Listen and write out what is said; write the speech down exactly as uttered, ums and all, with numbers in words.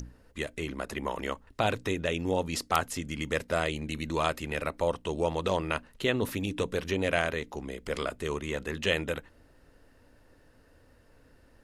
e il matrimonio. Parte dai nuovi spazi di libertà individuati nel rapporto uomo-donna che hanno finito per generare, come per la teoria del gender,